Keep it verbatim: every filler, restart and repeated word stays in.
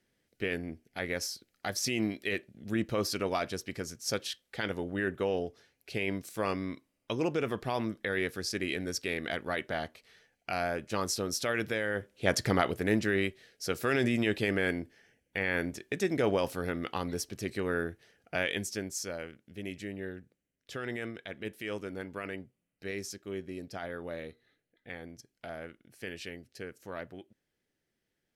been, I guess, I've seen it reposted a lot just because it's such kind of a weird goal, came from a little bit of a problem area for City in this game at right back. Uh, John Stones started there. He had to come out with an injury. So Fernandinho came in, and it didn't go well for him on this particular uh, instance. Uh, Vinny Junior turning him at midfield and then running basically the entire way and uh, finishing to for I believe.